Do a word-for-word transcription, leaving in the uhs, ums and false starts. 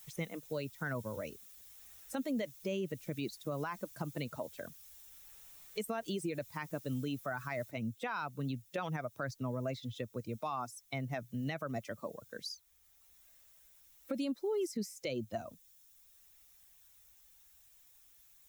percent employee turnover rate, something that Dave attributes to a lack of company culture. It's a lot easier to pack up and leave for a higher-paying job when you don't have a personal relationship with your boss and have never met your coworkers. For the employees who stayed, though,